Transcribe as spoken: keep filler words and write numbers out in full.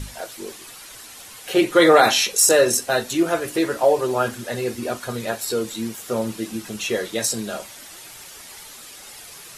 Absolutely. Kate Gregorash says, uh, do you have a favorite Oliver line from any of the upcoming episodes you've filmed that you can share? Yes and no.